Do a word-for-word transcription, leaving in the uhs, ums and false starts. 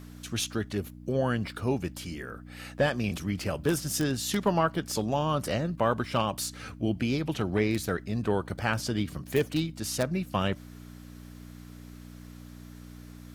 restrictive orange COVID tier. That means retail businesses, supermarkets, salons, and barbershops will be able to raise their indoor capacity from fifty to seventy-five